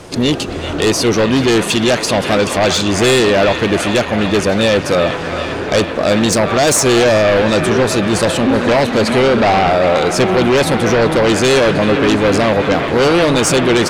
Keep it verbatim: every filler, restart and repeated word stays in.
techniques, et c'est aujourd'hui des filières qui sont en train d'être fragilisées, et alors que des filières qui ont mis des années à être, à être mises en place, et euh, on a toujours cette distorsion de concurrence parce que bah, ces produits-là sont toujours autorisés dans nos pays voisins européens. Oui, oui, on essaye de l'exporter.